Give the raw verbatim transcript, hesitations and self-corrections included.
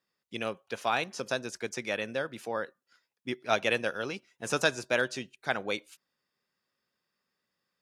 you know, defined, sometimes it's good to get in there before, uh, get in there early. And sometimes it's better to kind of wait